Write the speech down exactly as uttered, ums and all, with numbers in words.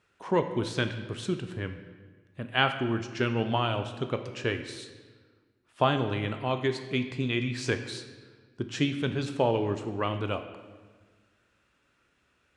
Crook was sent in pursuit of him, and afterwards General Miles took up the chase. Finally, in August eighteen eighty-six, the chief and his followers were rounded up.